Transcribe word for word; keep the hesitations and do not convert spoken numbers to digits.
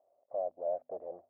Pod laughed at him.